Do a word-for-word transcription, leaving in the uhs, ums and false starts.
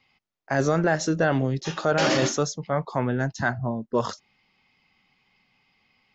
از آن لحظه در محیط کارم احساس می‌کنم کاملا تنها، باختم.